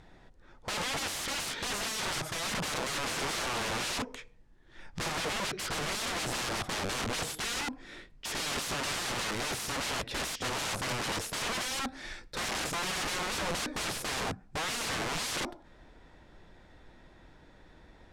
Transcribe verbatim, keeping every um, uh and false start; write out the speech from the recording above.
حدود شش هزار نفر در آرزوی عراق و حدود چهار هزار نفر در بوستون چهارصد یا سال کشتی از آن بسته بودن تا از آن بستن